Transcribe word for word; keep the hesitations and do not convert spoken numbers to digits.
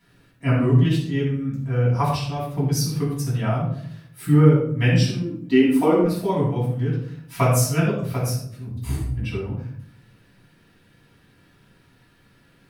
ermöglicht eben äh, Haftstrafen von bis zu fünfzehn Jahren für Menschen, denen Folgendes vorgeworfen wird: Verzwer- Verz- Entschuldigung.